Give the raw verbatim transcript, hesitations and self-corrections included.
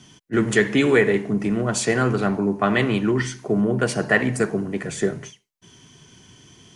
L'objectiu era i continua sent el desenvolupament i l'ús comú de satèl·lits de comunicacions.